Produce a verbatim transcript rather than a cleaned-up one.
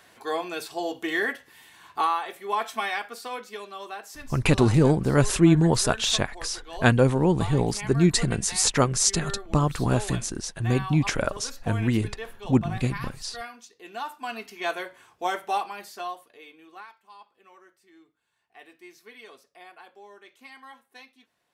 Grown this whole beard. Uh, if you watch my episodes, you'll know that since on Kettle Hill there are three more such shacks, and over all the hills the new tenants have strung stout barbed wire fences and made new trails and reared wooden gateways. Enough money together where I've bought myself a new laptop in order to edit these videos, and I borrowed a camera. Thank you.